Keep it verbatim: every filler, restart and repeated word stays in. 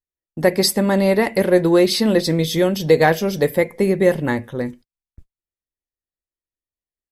D'aquesta manera es redueixen les emissions de gasos d'efecte hivernacle.